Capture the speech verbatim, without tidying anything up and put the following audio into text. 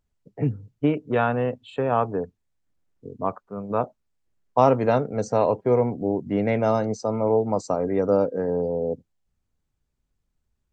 Ki yani şey abi, e, baktığında harbiden mesela atıyorum bu dine inanan insanlar olmasaydı ya da